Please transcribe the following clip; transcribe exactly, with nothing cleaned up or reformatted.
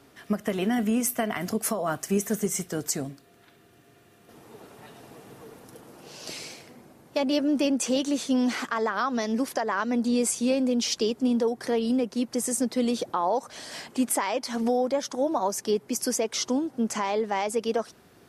Magdalena, wie ist dein Eindruck vor Ort? Wie ist das die Situation? Ja, neben den täglichen Alarmen, Luftalarmen, die es hier in den Städten in der Ukraine gibt, ist es natürlich auch die Zeit, wo der Strom ausgeht, bis zu sechs Stunden teilweise, geht auch